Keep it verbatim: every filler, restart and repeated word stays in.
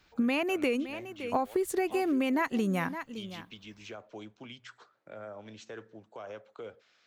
ᱢᱮᱱᱤᱫᱟᱹᱧ ᱚᱯᱷᱤᱥ ᱨᱮᱜᱮ ᱢᱮᱱᱟᱜ ᱞᱤᱧᱟ.